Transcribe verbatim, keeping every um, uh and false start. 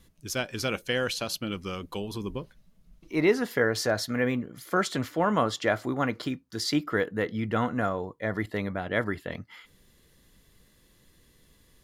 Is that is that a fair assessment of the goals of the book? It is a fair assessment. I mean, first and foremost, Jeff, we want to keep the secret that you don't know everything about everything.